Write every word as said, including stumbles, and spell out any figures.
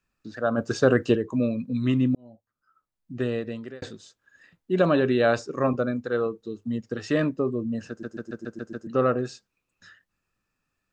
Sinceramente se requiere como un, un mínimo de, de ingresos. Y la mayoría rondan entre los dos mil trescientos, dos mil setecientos dólares.